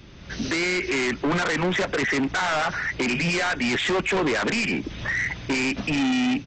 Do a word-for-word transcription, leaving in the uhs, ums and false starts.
de eh, una renuncia presentada el día dieciocho de abril. Eh, y